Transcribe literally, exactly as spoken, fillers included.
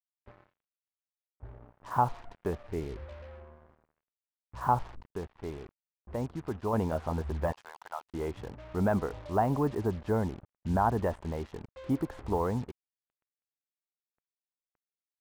have to see it. Have to see it. Thank you for joining us on this adventure in pronunciation. Remember, language is a journey, not a destination. Keep exploring.